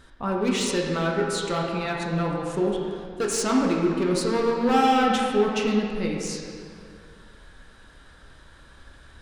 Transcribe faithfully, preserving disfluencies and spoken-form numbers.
"I wish," said Margaret, striking out a novel thought, "that somebody would give us all a large fortune apiece."